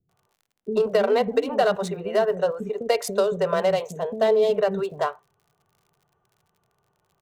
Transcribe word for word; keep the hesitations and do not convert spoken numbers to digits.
Internet brinda la posibilidad de traducir textos de manera instantánea y gratuita.